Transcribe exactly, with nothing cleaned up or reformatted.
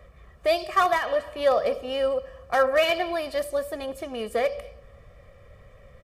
Think how that would feel if you are randomly just listening to music